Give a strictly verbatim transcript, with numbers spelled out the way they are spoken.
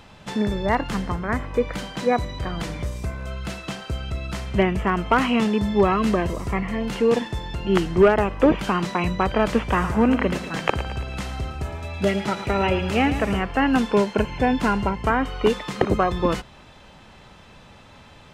miliar kantong plastik setiap tahunnya. Dan sampah yang dibuang baru akan hancur di dua ratus sampai empat ratus tahun ke depan. Dan fakta lainnya, ternyata enam puluh persen sampah plastik berupa botol